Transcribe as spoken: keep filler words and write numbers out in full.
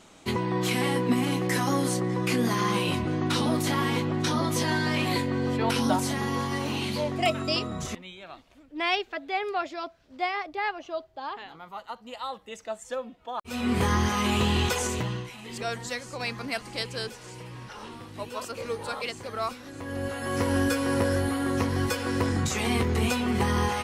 Chemicals collide. Hold tight, hold tight. tjugoåtta. trettio. tjugonio va? Nej, för den var tjugoåtta. Det där var tjugoåtta. Ja, men för att ni alltid ska sumpa. Vi ska försöka komma in på en helt okej tid. Hoppas att blodsockret ska bra.